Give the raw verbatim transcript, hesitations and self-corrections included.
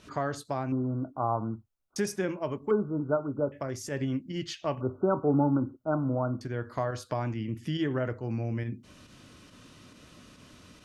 corresponding um, system of equations that we get by setting each of the sample moments M one to their corresponding theoretical moment